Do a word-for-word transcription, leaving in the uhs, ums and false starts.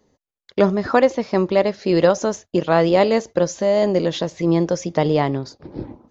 Los mejores ejemplares fibrosos y radiales proceden de los yacimientos italianos.